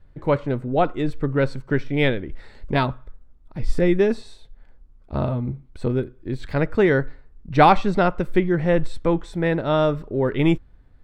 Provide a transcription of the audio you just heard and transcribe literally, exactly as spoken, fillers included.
The question of what is progressive Christianity. Now, I say this um, so that it's kind of clear. Josh is not the figurehead spokesman of or anything